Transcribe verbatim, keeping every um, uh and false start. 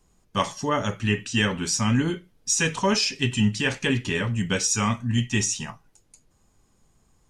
Parfois appelée pierre de Saint-Leu, cette roche est une pierre calcaire du bassin lutétien.